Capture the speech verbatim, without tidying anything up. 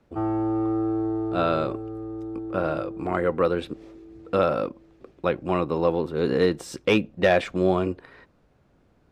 uh, uh, Mario Brothers, uh, like one of the levels. It's eight dash one.